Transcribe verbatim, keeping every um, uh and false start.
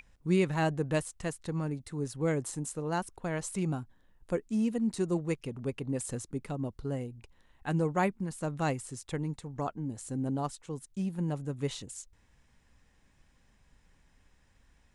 We have had the best testimony to his word since the last Quaresima, for even to the wicked wickedness has become a plague, and the ripeness of vice is turning to rottenness in the nostrils even of the vicious.